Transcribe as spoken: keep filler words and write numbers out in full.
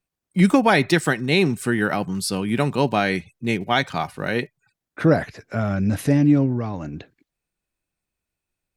you go by a different name for your albums, though. You don't go by Nate Wyckoff, right? Correct. Uh, Nathaniel Rolland.